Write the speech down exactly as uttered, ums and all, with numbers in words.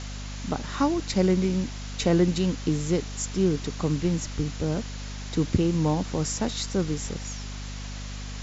But how challenging challenging is it still to convince people to pay more for such services?